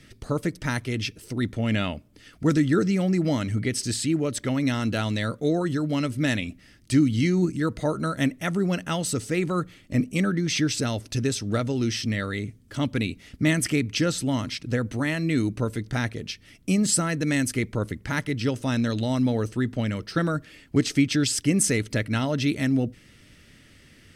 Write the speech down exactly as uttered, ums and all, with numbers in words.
Perfect Package three point oh. Whether you're the only one who gets to see what's going on down there or you're one of many, do you, your partner, and everyone else a favor and introduce yourself to this revolutionary company. Manscaped just launched their brand new Perfect Package. Inside the Manscaped Perfect Package, you'll find their Lawnmower three point oh trimmer, which features skin-safe technology and will